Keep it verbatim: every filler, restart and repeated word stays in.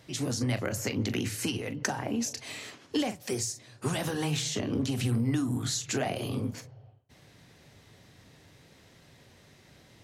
It was never a thing to be feared, Geist. Let this revelation give you new strength.